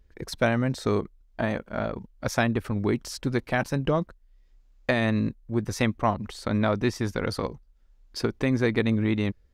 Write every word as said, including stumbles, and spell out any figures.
experiment. So I uh, assigned different weights to the cats and dog, and with the same prompt. So now this is the result. So things are getting really